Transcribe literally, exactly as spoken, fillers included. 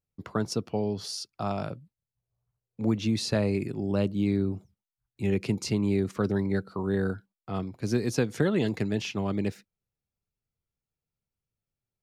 principles uh, would you say led you, you know, to continue furthering your career? Because um, it's a fairly unconventional. I mean, if